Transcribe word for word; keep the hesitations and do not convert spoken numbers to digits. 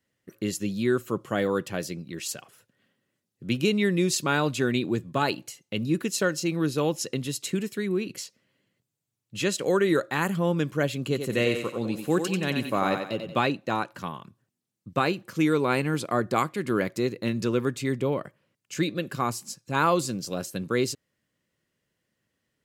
is the year for prioritizing yourself. Begin your new smile journey with Byte, and you could start seeing results in just two to three weeks. Just order your at-home impression kit today for only fourteen ninety-five at byte dot com. Byte clear aligners are doctor-directed and delivered to your door. Treatment costs thousands less than braces.